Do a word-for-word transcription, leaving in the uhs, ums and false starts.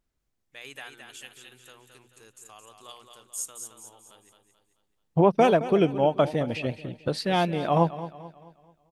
بعيد عن المشاكل اللي انت ممكن ت- تتعرض لها وانت بتستخدم المواقع دي. هو فعلا كل المواقع فيها مشاكل، بس يعني اهو